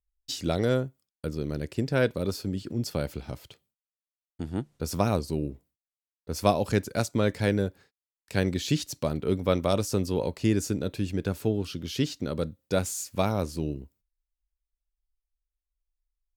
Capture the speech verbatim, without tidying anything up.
lange, also in meiner Kindheit, war das für mich unzweifelhaft. Mhm. Das war so. Das war auch jetzt erstmal keine, kein Geschichtsband. Irgendwann war das dann so, okay, das sind natürlich metaphorische Geschichten, aber das war so.